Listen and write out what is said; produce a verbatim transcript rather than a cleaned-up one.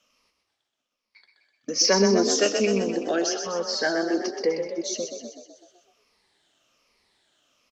The sun was setting and the boy's heart sounded deadly singing.